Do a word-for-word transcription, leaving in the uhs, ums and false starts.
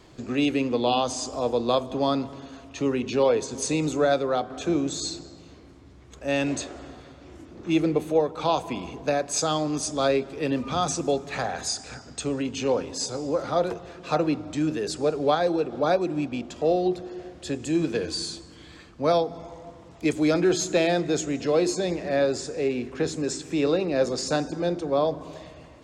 grieving the loss of a loved one, to rejoice. It seems rather obtuse, and even before coffee, that sounds like an impossible task, to rejoice. How do, how do we do this? What, why would, why would we be told to do this? Well, if we understand this rejoicing as a Christmas feeling, as a sentiment, well,